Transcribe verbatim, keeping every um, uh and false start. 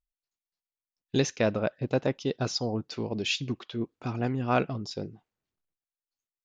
L'escadre est attaquée à son retour de Chibucto par l'amiral Hanson.